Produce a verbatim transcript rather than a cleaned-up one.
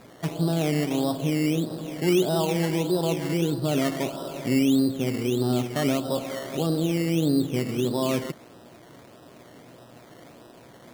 الرحمن الرحيم قل أعوذ برب الفلق من شر ما خلق ومن شر غاسق